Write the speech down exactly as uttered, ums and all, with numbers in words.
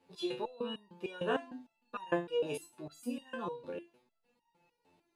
llevó ante Adán para que les pusiera nombre.